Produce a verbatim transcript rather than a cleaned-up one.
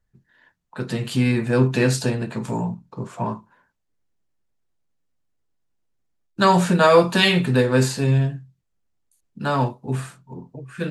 Porque eu tenho que ver o texto ainda que eu vou, que eu vou falar. Não, o final eu tenho, que daí vai ser. Não, o, f- o, o